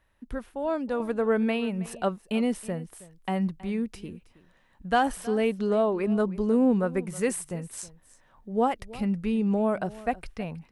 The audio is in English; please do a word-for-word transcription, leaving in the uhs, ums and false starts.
performed over the remains of innocence and beauty, thus laid low in the bloom of existence, what can be more affecting?